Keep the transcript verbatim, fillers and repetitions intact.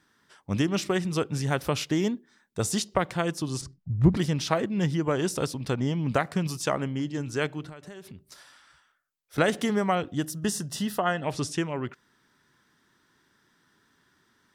Und dementsprechend sollten sie halt verstehen, dass Sichtbarkeit so das wirklich Entscheidende hierbei ist als Unternehmen und da können soziale Medien sehr gut halt helfen. Vielleicht gehen wir mal jetzt ein bisschen tiefer ein auf das Thema Recruiting.